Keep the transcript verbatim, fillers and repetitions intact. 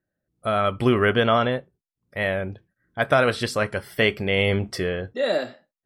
uh, Blue Ribbon on it, and I thought it was just like a fake name to yeah